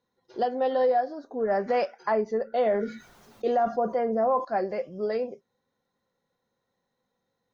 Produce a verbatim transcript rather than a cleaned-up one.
Las melodías oscuras de Iced Earth y la potencia vocal de Blind